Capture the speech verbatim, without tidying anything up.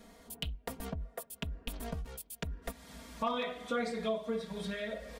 Hi, Jason Golf Principles here.